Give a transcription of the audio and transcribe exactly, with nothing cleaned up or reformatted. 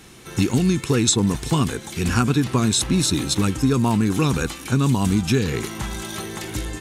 the only place on the planet inhabited by species like the Amami rabbit and Amami jay.